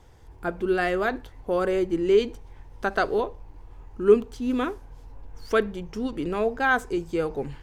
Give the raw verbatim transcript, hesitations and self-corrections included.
Abdoulaye Wade horejo leydi Tataɓo lomtima fodde duuɓi nogas e jeegom